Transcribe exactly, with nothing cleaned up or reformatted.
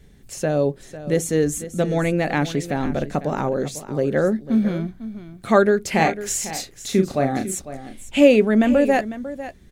So, so this is this the morning that Ashley's found, but a couple hours, couple hours later, later mm-hmm. Mm-hmm. Carter texts text to Clarence, Clarence, hey, remember hey, that remember that